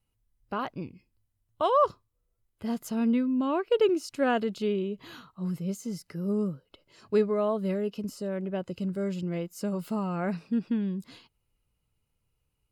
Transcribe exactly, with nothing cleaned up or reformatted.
button. Oh, that's our new marketing strategy. Oh, this is good. We were all very concerned about the conversion rate so far.